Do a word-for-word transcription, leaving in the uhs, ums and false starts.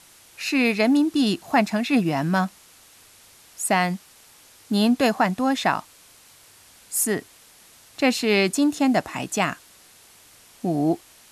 是人民币换成日元吗？三，您兑换多少？四，这是今天的牌价。五，